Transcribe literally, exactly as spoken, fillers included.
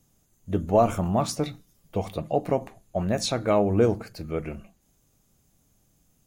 De boargemaster docht in oprop om net sa gau lilk te wurden.